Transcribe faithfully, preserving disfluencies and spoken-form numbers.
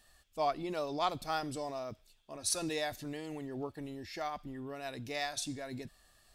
thought, you know, a lot of times on a on a Sunday afternoon when you're working in your shop and you run out of gas, you got to get